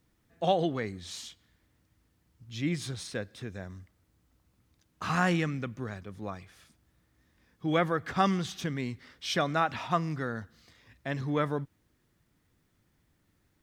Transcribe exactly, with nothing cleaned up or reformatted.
always. Jesus said to them, I am the bread of life. Whoever comes to me shall not hunger, and whoever